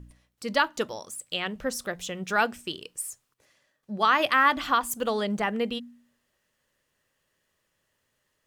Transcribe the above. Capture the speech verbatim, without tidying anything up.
deductibles, and prescription drug fees. Why add hospital indemnity?